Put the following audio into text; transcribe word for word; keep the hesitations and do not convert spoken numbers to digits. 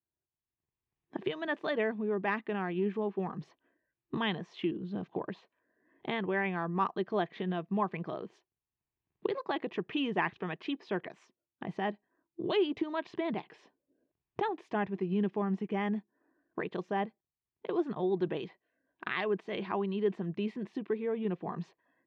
A few minutes later, we were back in our usual forms. Minus shoes, of course. And wearing our motley collection of morphing clothes. We look like a trapeze act from a cheap circus, I said. Way too much spandex. Don't start with the uniforms again, Rachel said. It was an old debate. I would say how we needed some decent superhero uniforms,